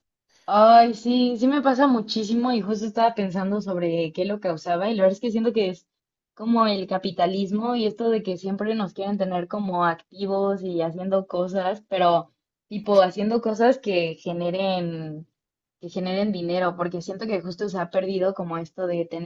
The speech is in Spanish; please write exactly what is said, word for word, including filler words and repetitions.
Ay, sí, sí me pasa muchísimo y justo estaba pensando sobre qué lo causaba y la verdad es que siento que es como el capitalismo y esto de que siempre nos quieren tener como activos y haciendo cosas, pero tipo haciendo cosas que generen, que generen dinero, porque siento que justo se ha perdido como esto de tener